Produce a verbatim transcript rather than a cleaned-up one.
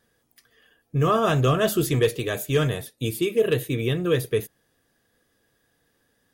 No abandona sus investigaciones y sigue recibiendo especializaciones